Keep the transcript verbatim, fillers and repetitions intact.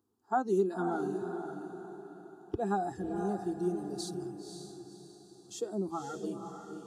هذه الأمانة لها أهمية في دين الإسلام وشأنها عظيم.